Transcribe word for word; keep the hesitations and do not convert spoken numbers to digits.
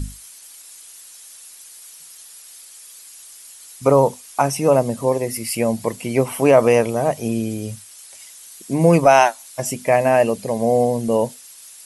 Bro, ha sido la mejor decisión porque yo fui a verla y muy básica, nada del otro mundo.